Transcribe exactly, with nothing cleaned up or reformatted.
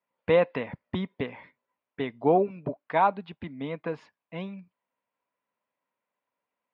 Peter Piper pegou um bocado de pimentas em